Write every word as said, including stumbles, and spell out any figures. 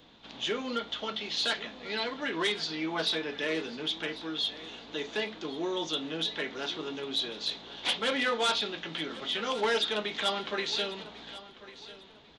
June twenty-second. You know, everybody reads the U S A Today, the newspapers. They think the world's a newspaper. That's where the news is. Maybe you're watching the computer, but you know where it's going to be coming pretty soon?